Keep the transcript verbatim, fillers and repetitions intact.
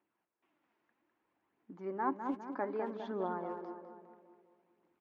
Двенадцать колен жилают.